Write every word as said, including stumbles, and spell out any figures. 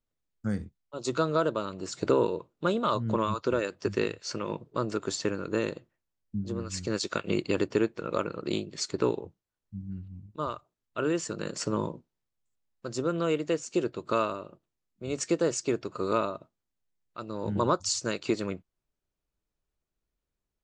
はい。まあ、時間があればなんですけど、まあ今はこうん。のアウトラインやってて、その満足してるので、うん。自分の好きな時間にやれてるってのがあるのでいいんですけど、うん。まあ、あれですよね、その、まあ、自分のやりたいスキルとか、身につけたいスキルとかが、あの、まあ、うん。マッチしない求人もい